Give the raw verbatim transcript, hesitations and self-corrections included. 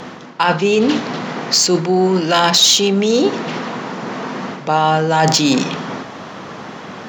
Arvind Subbulakshmi Balaji